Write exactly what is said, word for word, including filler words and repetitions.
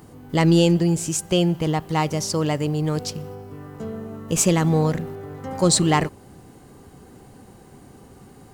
lamiendo insistente la playa sola de mi noche. Es el amor con su largo